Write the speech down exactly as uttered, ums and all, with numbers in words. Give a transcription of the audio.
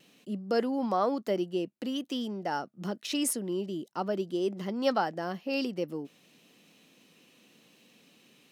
ಇಬ್ಬರೂ ಮಾವುತರಿಗೆ ಪ್ರೀತಿಯಿಂದ ಬಕ್ಷೀಸು ನೀಡಿ ಅವರಿಗೆ ಧನ್ಯವಾದ ಹೇಳಿದೆವು